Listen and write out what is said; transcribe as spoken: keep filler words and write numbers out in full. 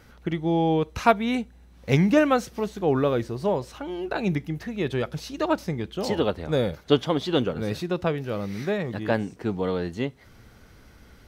그리고 탑이 엥겔만 스프로스가 올라가 있어서 상당히 느낌 특이해요. 저 약간 시더 같이 생겼죠? 시더 같아요. 네. 저 처음에 시더인 줄 알았어요. 네, 시더 탑인 줄 알았는데 여기 약간 그 뭐라고 해야 되지?